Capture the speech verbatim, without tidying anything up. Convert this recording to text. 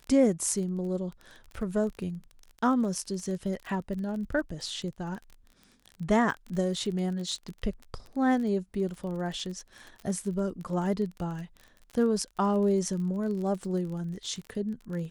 did seem a little provoking, almost as if it happened on purpose, she thought. That, though she managed to pick plenty of beautiful rushes as the boat glided by, there was always a more lovely one that she couldn't reach.